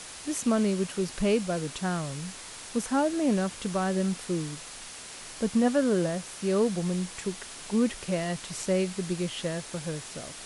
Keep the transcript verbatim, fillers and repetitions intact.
This money, which was paid by the town, was hardly enough to buy them food, but nevertheless the old woman took good care to save the bigger share for herself.